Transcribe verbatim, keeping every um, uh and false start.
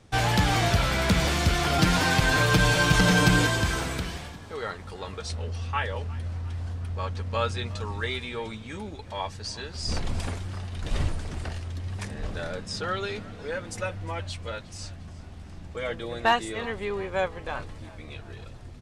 Here we are in Columbus, Ohio. About to buzz into Radio U offices. And uh, it's early. We haven't slept much, but we are doing the best interview we've ever done. Keeping it real.